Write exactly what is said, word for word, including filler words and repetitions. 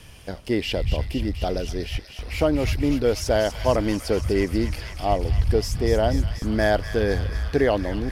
Késett a kivitelezés. Sajnos mindössze harmincöt évig állott köztéren, mert Trianon